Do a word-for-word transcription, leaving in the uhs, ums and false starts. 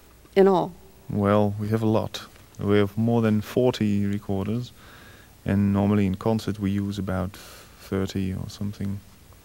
in all? Well, we have a lot. We have more than forty recorders, and normally in concert we use about thirty or something.